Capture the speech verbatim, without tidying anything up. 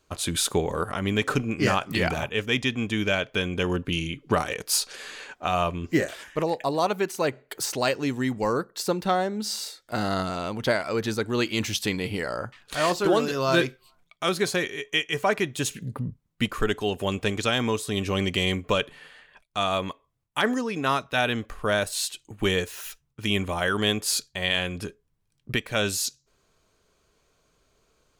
Natsu score. I mean, they couldn't yeah, not do yeah. that. If they didn't do that, then there would be riots. Um, yeah, but a, a lot of it's like slightly reworked sometimes, uh, which I which is like really interesting to hear. I also the really one, like. The, I was gonna say, if I could just be critical of one thing, because I am mostly enjoying the game, but um, I'm really not that impressed with the environments, and because